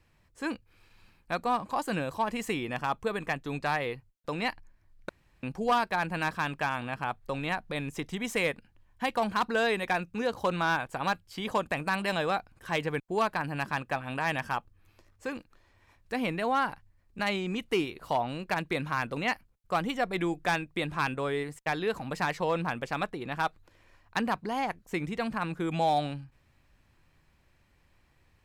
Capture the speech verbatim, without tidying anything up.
ซึ่งแล้วก็ข้อเสนอข้อที่สี่นะครับเพื่อเป็นการจูงใจตรงเนี้ยผู้ว่าการธนาคารกลางนะครับตรงเนี้ยเป็นสิทธิพิเศษให้กองทัพเลยในการเลือกคนมาสามารถชี้คนแต่งตั้งได้เลยว่าใครจะเป็นผู้ว่าการธนาคารกลางได้นะครับซึ่งจะเห็นได้ว่าในมิติของการเปลี่ยนผ่านตรงเนี้ยก่อนที่จะไปดูการเปลี่ยนผ่านโดยการเลือกของประชาชนผ่านประชามตินะครับอันดับแรกสิ่งที่ต้องทำคือมอง